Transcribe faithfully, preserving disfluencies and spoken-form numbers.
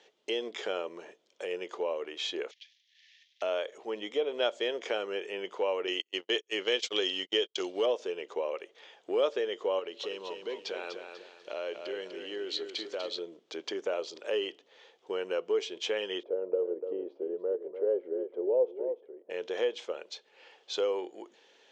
income inequality shift. Uh, when you get enough income inequality, ev eventually you get to wealth inequality. Wealth inequality came on big time uh, during the years of two thousand to two thousand eight, when uh, Bush and Cheney turned over the keys to the American Treasury to Wall Street and to hedge funds. So